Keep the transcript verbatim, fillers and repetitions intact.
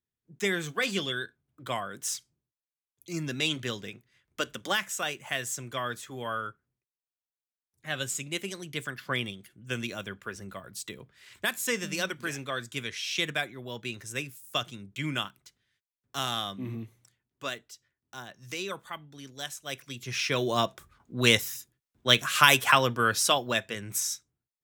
there's regular guards in the main building, but the Black Site has some guards who are have a significantly different training than the other prison guards do. Not to say that the other prison yeah. guards give a shit about your well-being, because they fucking do not. Um, mm-hmm. But uh, they are probably less likely to show up with like high caliber assault weapons